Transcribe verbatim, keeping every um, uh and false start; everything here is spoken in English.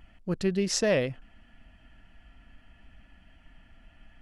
What did he say?